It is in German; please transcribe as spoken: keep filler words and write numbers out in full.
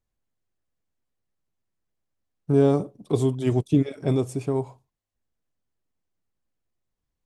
Ja, also die Routine ändert sich auch.